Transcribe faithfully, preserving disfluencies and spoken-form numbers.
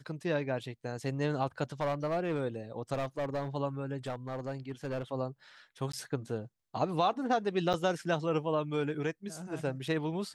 sıkıntı ya gerçekten. Senin evin alt katı falan da var ya böyle. O taraflardan falan böyle camlardan girseler falan çok sıkıntı. Abi vardır sende bir lazer silahları falan böyle üretmişsin de sen bir şey bulmuşsun.